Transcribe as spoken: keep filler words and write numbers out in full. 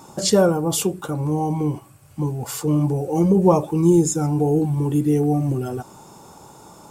Abakyala basukka mu omu mu bufumbo omu bw'akunyiiza ng'owummulira ew'omulala.